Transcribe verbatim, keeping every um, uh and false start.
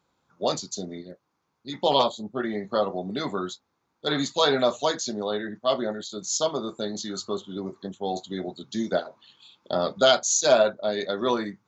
once it's in the air. He pulled off some pretty incredible maneuvers, but if he's played enough Flight Simulator, he probably understood some of the things he was supposed to do with the controls to be able to do that. Uh, that said, I, I really